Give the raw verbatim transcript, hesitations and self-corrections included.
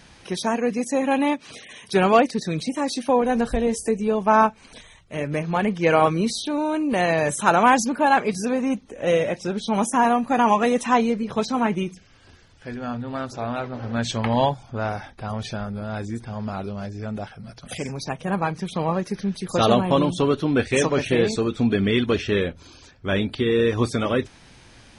کشور رادیو تهرانه. جناب آقای توتونچی تشریف آوردن داخل استودیو و مهمان گرامیشون. سلام عرض میکنم. اجازه بدید ابتدا به شما سلام کنم. آقای طیبی خوش آمدید. خیلی ممنون. منم سلام عرض میکنم خدمت شما و تمام شنوندگان عزیز، تمام مردم عزیزان در خدمتتون. خیلی متشکرم. و همینطور شما آقای توتونچی خوش آمدید. سلام خانم، صبحتون بخیر باشه، صبحتون به میل باشه و اینکه حسین آقای